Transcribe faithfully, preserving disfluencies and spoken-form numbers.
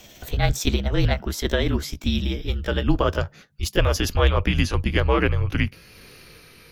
finantsiline võimekus seda elustiili endale lubada, mis tänases maailmapildis on pigem arenenud riik.